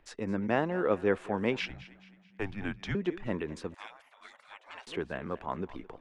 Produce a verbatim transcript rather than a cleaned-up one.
in the manner of their formation, and in a due dependence of them upon the people.